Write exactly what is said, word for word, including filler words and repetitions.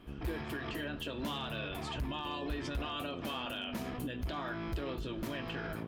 Good for enchiladas, tamales, and adobada. In the dark throes of winter.